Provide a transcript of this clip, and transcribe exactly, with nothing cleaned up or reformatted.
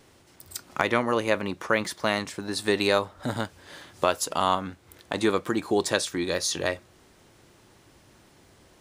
I don't really have any pranks planned for this video, but um, I do have a pretty cool test for you guys today.